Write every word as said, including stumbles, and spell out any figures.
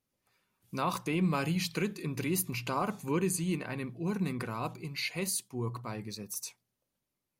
Nachdem Marie Stritt in Dresden starb, wurde sie in einem Urnengrab in Schäßburg beigesetzt.